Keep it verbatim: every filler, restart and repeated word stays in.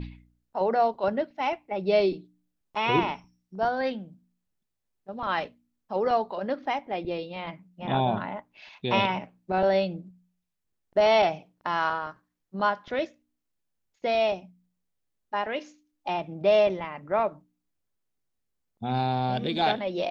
Thủ đô của nước Pháp là gì? A. Berlin. Đúng rồi. Thủ đô của nước Pháp là gì nha? Nghe câu À, hỏi á. ok. A. Berlin. B. à, Madrid. C. Paris. And D là Rome. À, đây Ừm, câu gọi này dễ